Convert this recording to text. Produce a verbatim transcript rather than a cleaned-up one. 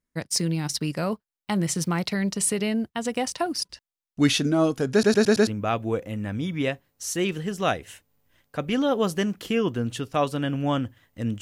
at SUNY Oswego, and this is my turn to sit in as a guest host. We should note that this, this, this Zimbabwe and Namibia saved his life. Kabila was then killed in two thousand one, and